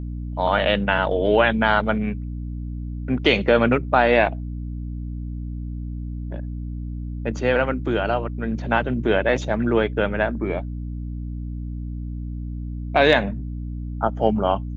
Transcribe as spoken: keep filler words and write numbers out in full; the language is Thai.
อ๋อแอนนาโอ้แอนนามันมันเก่งเกินมนุษย์ไปอ่ะเป็นเชฟแล้วมันเบื่อแล้วมันชนะจนเบื่อได้แชมป์รวยเกินไปแล้วเบื่ออะไรอย่างอาผมเหรอ